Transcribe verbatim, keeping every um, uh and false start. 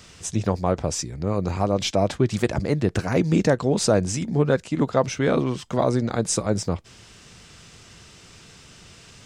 jetzt nicht nochmal passieren. Ne? Und eine Haaland-Statue, die wird am Ende drei Meter groß sein, siebenhundert Kilogramm schwer, also ist quasi ein eins zu eins nach